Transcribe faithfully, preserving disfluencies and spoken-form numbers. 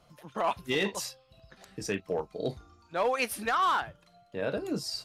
It is a Vorpal. No, it's not! Yeah, it is.